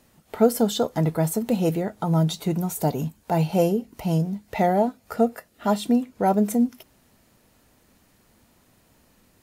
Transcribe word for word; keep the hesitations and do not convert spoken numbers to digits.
Prosocial and Aggressive Behavior, a Longitudinal Study by Hay, Payne, Para, Cook, Hashmi, Robinson,